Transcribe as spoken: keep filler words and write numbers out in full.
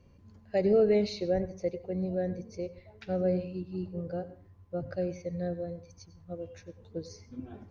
Hariho benshi banditse ariko ntibanditse nk'abahinga, bakahise n'abanditse nk'abacukuzi.